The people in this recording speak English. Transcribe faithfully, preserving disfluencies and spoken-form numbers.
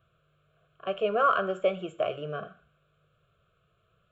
I can well understand his dilemma